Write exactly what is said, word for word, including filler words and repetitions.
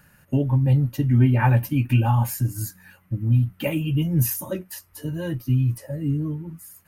augmented reality glasses, we gain insight to the details.